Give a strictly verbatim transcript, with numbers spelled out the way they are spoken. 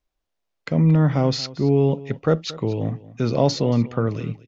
Cumnor House School, a prep school, is also in Purley.